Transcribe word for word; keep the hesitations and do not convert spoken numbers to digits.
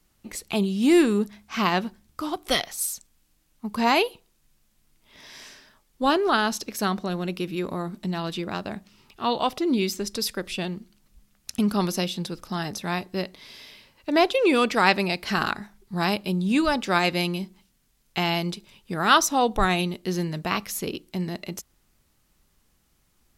and you have got this. Okay? One last example I want to give you, or analogy rather. I'll often use this description in conversations with clients, right? That imagine you're driving a car, right? And you are driving and your asshole brain is in the back seat and the, it's